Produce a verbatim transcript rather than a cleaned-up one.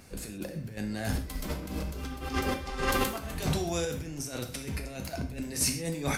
بأن معركة بنزرت ذكرى بالنسيان